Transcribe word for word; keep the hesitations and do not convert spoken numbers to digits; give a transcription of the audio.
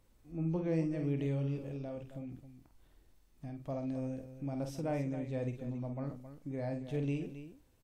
മുമ്പ് കഴിഞ്ഞ വീഡിയോയിൽ എല്ലാവർക്കും ഞാൻ പറഞ്ഞത് മനസ്സിലായി എന്ന് വിചാരിക്കുന്നു. നമ്മൾ ഗ്രാജ്വലി